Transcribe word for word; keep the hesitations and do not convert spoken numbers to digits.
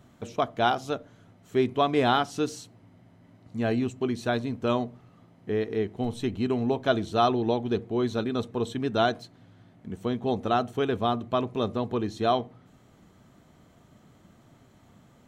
a sua casa, feito ameaças, e aí os policiais, então, é, é, conseguiram localizá-lo logo depois, ali nas proximidades. Ele foi encontrado, foi levado para o plantão policial.